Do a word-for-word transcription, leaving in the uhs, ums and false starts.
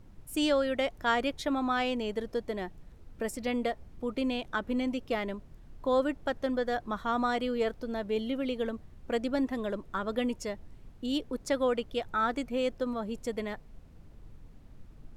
സിഒയുടെ കാര്യക്ഷമമായ നേതൃത്വത്തിന് president പുടിനെ അഭിനന്ദിക്കാനും Covid പത്തൊൻപത് മഹാമാരി ഉയർത്തുന്ന വെല്ലുവിളികളും പ്രതിബന്ധങ്ങളും അവഗണിച്ച് ഈ ഉച്ചകോടിക്ക് ആതിഥേയത്വം വഹിച്ചതിന്